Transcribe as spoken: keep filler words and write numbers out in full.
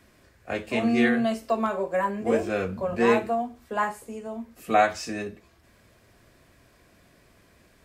I came un here estómago grande, with a colgado, big, flácido, flaccid